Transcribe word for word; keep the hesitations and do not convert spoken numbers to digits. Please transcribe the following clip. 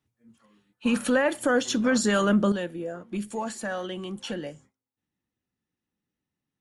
He fled first to Brazil and Bolivia before settling in Chile.